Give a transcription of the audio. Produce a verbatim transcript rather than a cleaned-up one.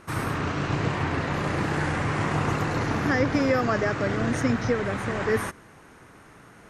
太平洋まであとよんせんキロだそうです。